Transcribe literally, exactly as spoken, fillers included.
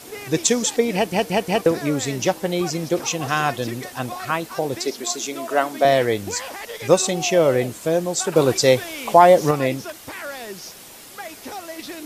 The two-speed head-head-head-head built using Japanese induction-hardened and high-quality precision ground bearings, thus ensuring thermal stability, quiet running,